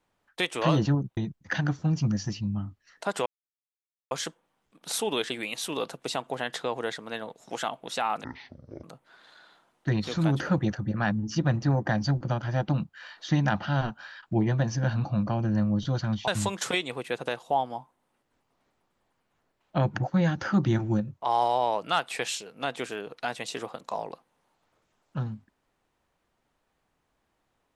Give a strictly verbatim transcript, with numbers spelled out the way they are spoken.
对，主要它也就给看个风景的事情嘛。它主要是速度也是匀速的，它不像过山车或者什么那种忽上忽下那种的，对，速度就感觉特别特别慢，你基本就感受不到它在动。所以哪怕我原本是个很恐高的人，我坐上去，那风吹你会觉得它在晃吗？呃，不会啊，特别稳。哦，那确实，那就是安全系数很高了。嗯。